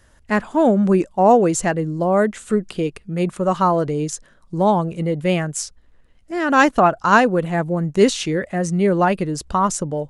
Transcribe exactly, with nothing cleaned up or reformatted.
At home, we always had a large fruitcake made for the holidays, long in advance, and I thought I would have one this year as near like it as possible.